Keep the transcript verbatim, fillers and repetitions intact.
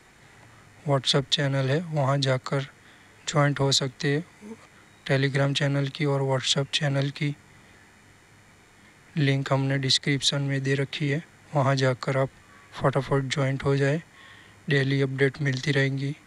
WhatsApp channel है, वहाँ जाकर ज्वाइंट हो सकते हैं। टेलीग्राम चैनल की और व्हाट्सएप चैनल की लिंक हमने डिस्क्रिप्शन में दे रखी है, वहाँ जाकर आप फटाफट ज्वाइंट हो जाए। डेली अपडेट मिलती रहेंगी।